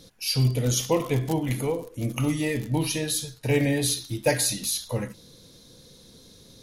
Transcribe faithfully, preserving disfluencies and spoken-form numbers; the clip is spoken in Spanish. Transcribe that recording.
Su transporte público incluye buses, trenes y taxis colectivos.